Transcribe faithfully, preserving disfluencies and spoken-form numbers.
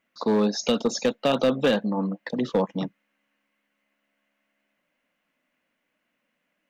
È stata scattata a Vernon, California.